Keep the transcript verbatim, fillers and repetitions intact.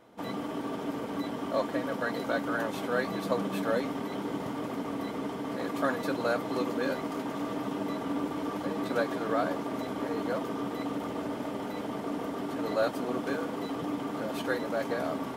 Okay, now bring it back around straight. Just hold it straight. And turn it to the left a little bit. And to back to the right. There you go. To the left a little bit. Now straighten it back out.